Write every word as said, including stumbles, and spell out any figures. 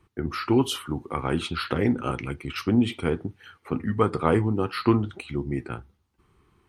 Im Sturzflug erreichen Steinadler Geschwindigkeiten von über dreihundert Stundenkilometern.